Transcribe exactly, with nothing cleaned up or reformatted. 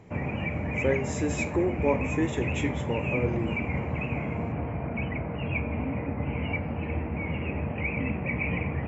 Francisco bought fish and chips for Early.